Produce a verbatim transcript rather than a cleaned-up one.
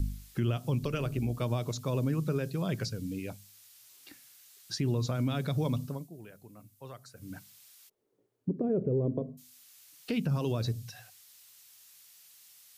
kyllä on todellakin mukavaa, koska olemme jutelleet jo aikaisemmin ja silloin saimme aika huomattavan kuulijakunnan osaksemme. Mutta ajatellaanpa, keitä haluaisit